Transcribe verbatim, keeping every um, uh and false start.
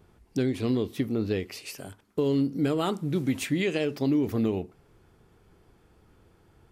neunzehnhundertsiebenundsechzig. Und wir waren du mit Schwiegereltern nur von oben.